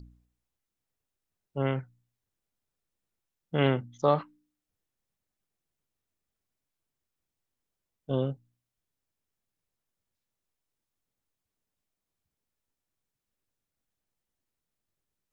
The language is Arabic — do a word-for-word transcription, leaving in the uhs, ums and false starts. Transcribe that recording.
امم. امم، صح. امم.